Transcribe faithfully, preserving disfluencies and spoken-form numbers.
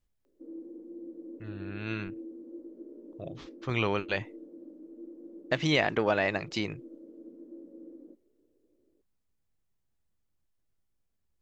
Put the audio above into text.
อืมโหเพิ่งรู้เลยแล้วพี่อ่ะดูอะไรหนังจีน